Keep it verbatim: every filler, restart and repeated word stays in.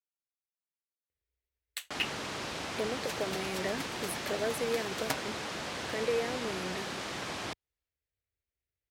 Emotoka mwenda zikaba ziri aha mpaka kandi eya mwenda